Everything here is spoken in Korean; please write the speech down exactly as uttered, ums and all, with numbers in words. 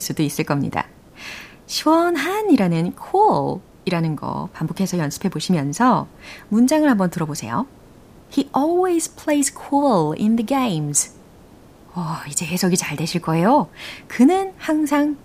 수도 있을 겁니다. 시원한이라는 cool이라는 거 반복해서 연습해 보시면서 문장을 한번 들어보세요. He always plays cool in the games. 어, 이제 해석이 잘 되실 거예요. 그는 항상